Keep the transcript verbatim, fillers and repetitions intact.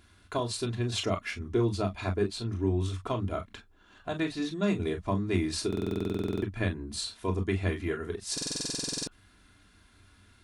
Constant instruction builds up habits and rules of conduct, and it is mainly upon these that it depends for the behavior of its.